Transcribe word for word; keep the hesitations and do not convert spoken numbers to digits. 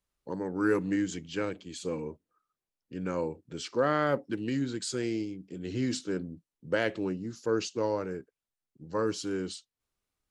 I'm a real music junkie. So, you know, describe the music scene in Houston back when you first started versus